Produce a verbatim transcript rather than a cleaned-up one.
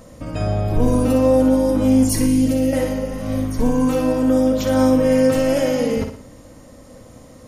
পুরনো মিছিলে পুরনো ট্রামে